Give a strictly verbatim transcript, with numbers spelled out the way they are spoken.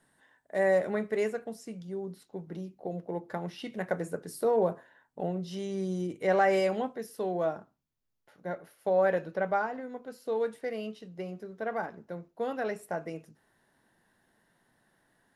Eh, uma empresa conseguiu descobrir como colocar um chip na cabeça da pessoa, onde ela é uma pessoa ga fora do trabalho e uma pessoa diferente dentro do trabalho. Então, quando ela está dentro